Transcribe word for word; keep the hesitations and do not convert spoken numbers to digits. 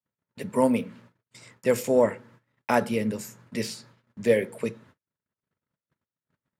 the bromine. Therefore, at the end of this very quick